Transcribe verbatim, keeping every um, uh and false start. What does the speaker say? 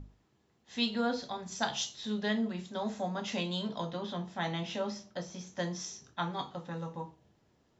figures on such students with no formal training or those on financial assistance are not available